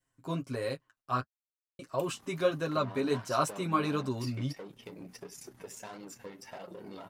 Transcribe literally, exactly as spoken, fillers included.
ಕುಂತ್ಲೆ ಆ ಈ ಔಷ್ಧಿಗಳ್ದೆಲ್ಲ ಬೆಲೆ ಜಾಸ್ತಿ ಮಾಡಿರೋದು ನಿ